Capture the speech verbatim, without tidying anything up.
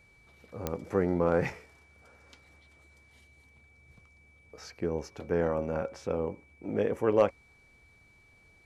uh, bring my skills to bear on that. So if we're lucky,